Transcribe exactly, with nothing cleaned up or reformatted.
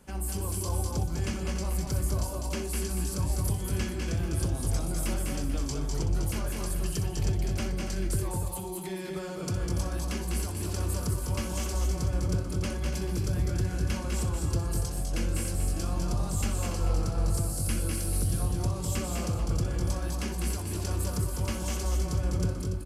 Ernst, du hast auch Probleme, dann pass ich besser auf dich, hier nicht auf Problem, denn sonst kann es sein, wenn der Rückkunde Zeit hast, für Joke Gedanken nichts aufzugeben. Baby, weil ich dich nicht auf dich ernsthaft gefolgt schlagen werde, mit dem Baby, den die Bengel hier enttäuscht. Und das ist ja mal schade, das ist ja mal schade. Baby, weil ich dich nicht auf dich ernsthaft gefolgt schlagen werde, mit